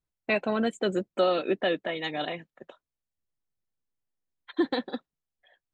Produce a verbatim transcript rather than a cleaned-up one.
なんか友達とずっと歌歌いながらやってた。